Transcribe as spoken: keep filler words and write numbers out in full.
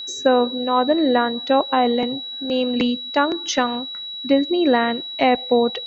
Serve northern Lantau Island, namely Tung Chung Disneyland Airport